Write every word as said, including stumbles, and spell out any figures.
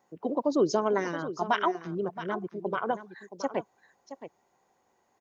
Cũng có có rủi ro Cũng có có là rủi có ro bão, là nhưng mà có tháng năm bão, thì không có nhưng mà bão tháng đâu, năm thì không có chắc bão phải đâu. Chắc phải